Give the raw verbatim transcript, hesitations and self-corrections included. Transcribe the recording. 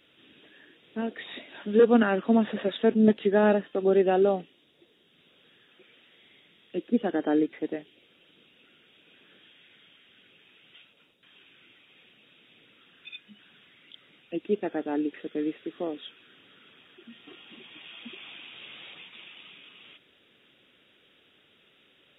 Εντάξει, βλέπω να ερχόμαστε, σας φέρνουμε τσιγάρα στον Κορυδαλό. Εκεί θα καταλήξετε. Εκεί θα καταλήξετε, δυστυχώς.